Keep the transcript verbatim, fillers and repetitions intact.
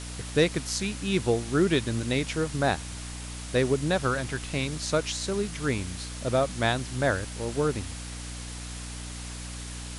If they could see evil rooted in the nature of men, they would never entertain such silly dreams about man's merit or worthiness.